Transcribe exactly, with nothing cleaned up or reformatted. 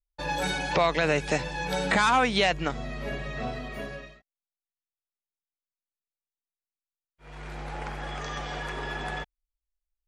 Pogledajte, kao jedno.